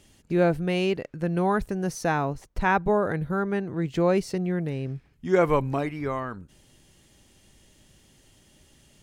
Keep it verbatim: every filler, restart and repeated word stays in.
You have made the north and the south. Tabor and Hermon rejoice in your name. You have a mighty arm.